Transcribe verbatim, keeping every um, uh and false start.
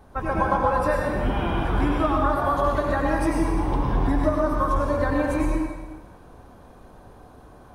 কথা বলেছে, কিন্তু আমরা স্পষ্টতই জানিয়েছি কিন্তু আমরা স্পষ্টতই জানিয়েছি